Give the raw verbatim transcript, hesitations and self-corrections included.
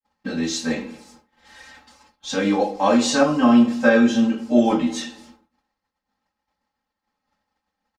of this thing. So your I S O nine thousand audit